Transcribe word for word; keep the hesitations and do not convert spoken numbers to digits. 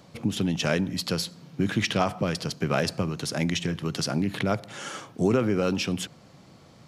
Ich muss dann entscheiden, ist das wirklich strafbar, ist das beweisbar, wird das eingestellt, wird das angeklagt oder wir werden schon